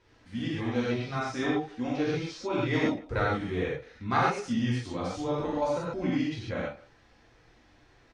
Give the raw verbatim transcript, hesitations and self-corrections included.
vive, onde a gente nasceu e onde a gente escolheu para viver. Mais que isso, a sua proposta política